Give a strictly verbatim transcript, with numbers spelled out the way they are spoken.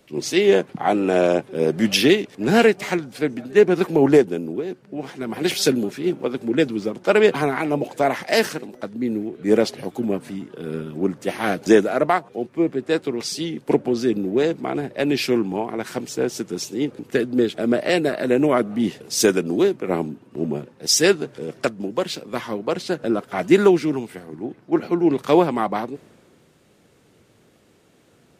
تونسيه، عندنا بيدجي. نهار يتحل في البلاد هذوك اولادنا النواب واحنا ما احناش نسلموا فيه، وهذوك اولاد وزاره التربيه. احنا عندنا مقترح اخر مقدمينه لرئاسه الحكومه في والاتحاد زائد اربعه. اون بو بيتيتر اوسي بروبوزي النواب معناها ان شولمون على خمسه ست سنين نتاع ادماج. اما انا انا نوعد به الساده النواب راهم هما الساده قدموا برشا ضحوا برشا، الا قاعدين لوجوا لهم في حلول، والحلول نلقاوها مع بعض.